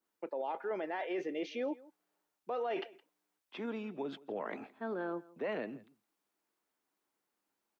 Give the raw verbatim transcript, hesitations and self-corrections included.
with the locker room, and that is an issue. But, like... Judy was boring. Hello. Then...